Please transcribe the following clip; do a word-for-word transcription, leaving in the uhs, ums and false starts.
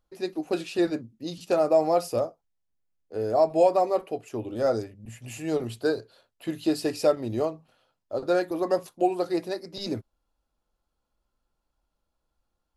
yetenekli ufacık şehirde bir iki tane adam varsa e, abi bu adamlar topçu olur. Yani düş- düşünüyorum işte Türkiye seksen milyon. Ya demek ki o zaman ben futbolda da yetenekli değilim.